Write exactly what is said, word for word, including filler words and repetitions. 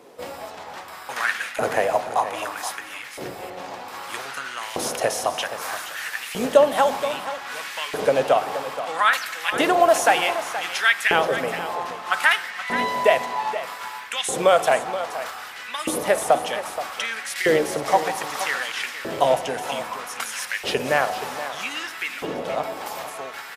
Okay, I'll, I'll be honest with you. You're the last test subject. If you don't help me, you're gonna die. Alright? I didn't want to say it. You dragged it out of me. Okay? Dead. Smurte. Most test subjects do experience some cognitive deterioration after a few months in suspension. Now, you've been older for